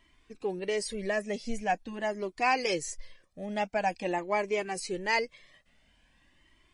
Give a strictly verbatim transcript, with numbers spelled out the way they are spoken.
el Congreso y las legislaturas locales, una para que la Guardia Nacional